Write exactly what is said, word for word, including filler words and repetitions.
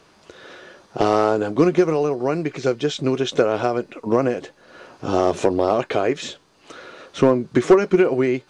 And I'm going to give it a little run because I've just noticed that I haven't run it uh, for my archives. So I'm, before I put it away,